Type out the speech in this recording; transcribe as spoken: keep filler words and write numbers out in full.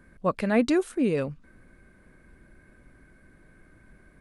What can I do for you?